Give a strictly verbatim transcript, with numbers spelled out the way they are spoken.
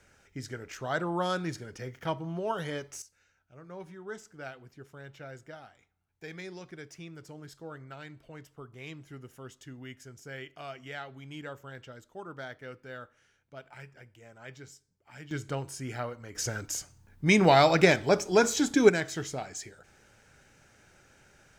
He's going to try to run. He's going to take a couple more hits. I don't know if you risk that with your franchise guy. They may look at a team that's only scoring nine points per game through the first two weeks and say, uh, yeah, we need our franchise quarterback out there. But I, again, I just, I just don't see how it makes sense. Meanwhile, again, let's, let's just do an exercise here.